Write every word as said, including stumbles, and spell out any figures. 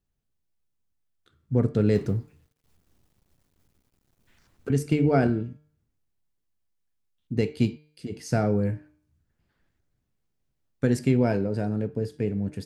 Bortoleto. Pero es que igual, de Kick, Kick Sour. Pero es que igual, o sea, no le puedes pedir mucho.